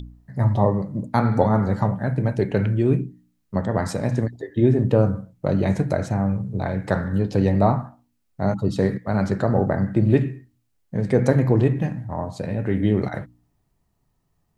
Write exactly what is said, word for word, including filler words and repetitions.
Không thôi, anh bọn anh sẽ không estimate từ trên đến dưới, mà các bạn sẽ estimate từ dưới lên trên và giải thích tại sao lại cần như thời gian đó. À, thì sẽ bạn anh sẽ có một bạn team lead, cái technical lead đó, họ sẽ review lại.